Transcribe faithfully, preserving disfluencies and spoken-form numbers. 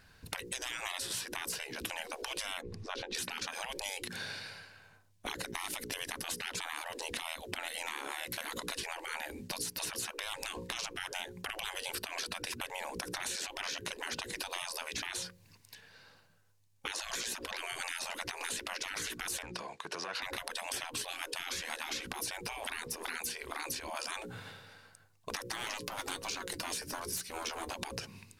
ideálnej resuscitácii, že tu niekto bude, začne ti stáčať hrudník. A tá efektivita toho stáčania hrudníka je úplne iná, hej, ako keď ti normálne to, to srdce bije. No, každopádne problém vidím v tom, že to je tých päť minút. Tak teraz si zober, že keď máš takýto dojazdový čas a zhorší sa podľa môjho názoru, keď tam nasypáš ďalších pacientov, keď tá záchranka bude musieť obsluhovať ďalších a ďalších pacientov v rámci, v rámci, v rámci ó es en, no tak to môže odpovedať na to, že aký to asi teoreticky môže mať dopad.